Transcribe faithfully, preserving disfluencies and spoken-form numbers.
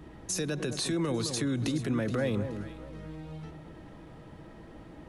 Said that the tumor was too deep in my brain.